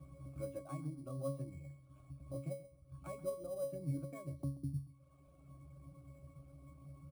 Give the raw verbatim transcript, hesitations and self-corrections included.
Because I don't know what's in here. Okay? I don't know what's in here. Look at it.